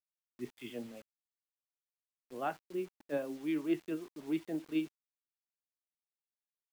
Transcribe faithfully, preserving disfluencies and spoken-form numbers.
decision making. Lastly, uh, we recently